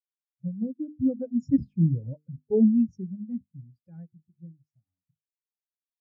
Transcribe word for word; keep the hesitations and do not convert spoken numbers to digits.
Her mother, brother and sister-in-law and four nieces and nephews died of the genocide.